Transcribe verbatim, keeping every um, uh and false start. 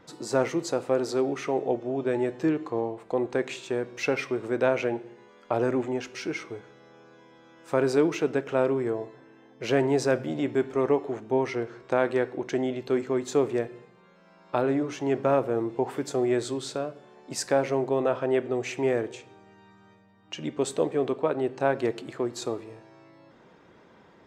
zarzuca faryzeuszom obłudę nie tylko w kontekście przeszłych wydarzeń, ale również przyszłych. Faryzeusze deklarują, że nie zabiliby proroków bożych tak, jak uczynili to ich ojcowie, ale już niebawem pochwycą Jezusa i skażą Go na haniebną śmierć, czyli postąpią dokładnie tak, jak ich ojcowie.